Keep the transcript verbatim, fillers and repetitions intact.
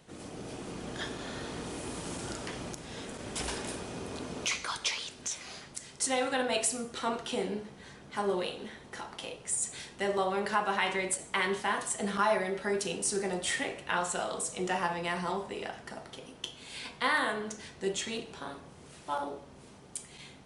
Trick or treat. Today we're going to make some pumpkin Halloween cupcakes. They're low in carbohydrates and fats and higher in protein, so we're going to trick ourselves into having a healthier cupcake. And the treat part, well,